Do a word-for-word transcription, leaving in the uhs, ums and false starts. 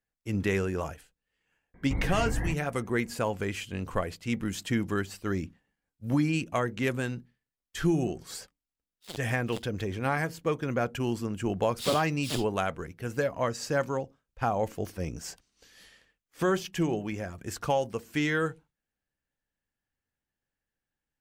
in daily life. Because we have a great salvation in Christ, Hebrews two, verse three, we are given tools to handle temptation. I have spoken about tools in the toolbox, but I need to elaborate because there are several powerful things. First tool we have is called the fear